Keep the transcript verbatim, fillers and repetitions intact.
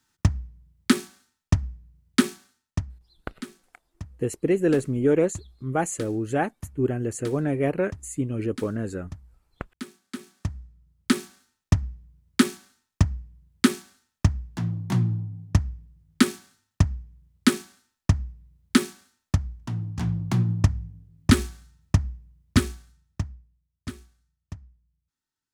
Després de les millores, va ser usat durant la Segona Guerra Sinojaponesa.